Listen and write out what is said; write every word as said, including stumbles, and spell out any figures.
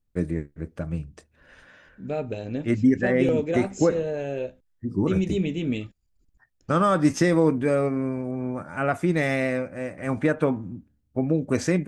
direttamente. Va bene. E Fabio, direi che que- grazie. Dimmi, figurati. dimmi, dimmi. No, no, dicevo, eh, alla fine è, è- è un piatto comunque semplice